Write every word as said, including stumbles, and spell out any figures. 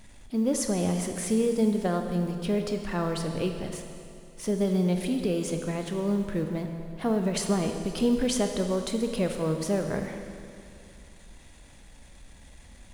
In this way, I succeeded in developing the curative powers of Apis, so that in a few days a gradual improvement, however slight, became perceptible to the careful observer.